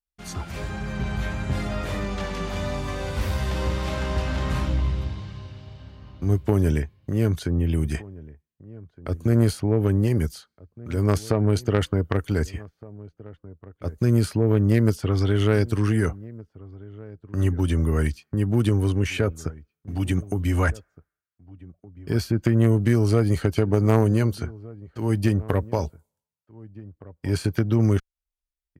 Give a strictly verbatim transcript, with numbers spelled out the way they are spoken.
Мы поняли, немцы не люди. Отныне слово «немец» для нас самое страшное проклятие. Отныне слово «немец» разряжает ружье. Не будем говорить, не будем возмущаться, будем убивать. Если ты не убил за день хотя бы одного немца, твой день пропал. Если ты думаешь,